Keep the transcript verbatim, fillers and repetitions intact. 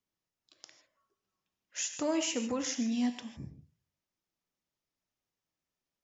что еще больше нету